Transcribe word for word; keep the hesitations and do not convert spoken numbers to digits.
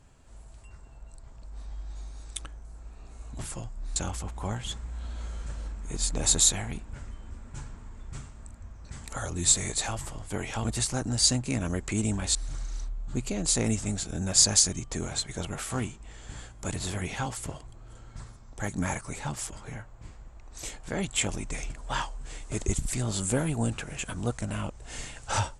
For self, of course, it's necessary, or at least say it's helpful, very helpful. We're just letting this sink in. I'm repeating my. We can't say anything's a necessity to us because we're free, but it's very helpful, pragmatically helpful here. Very chilly day. Wow, it, it feels very winterish. I'm looking out.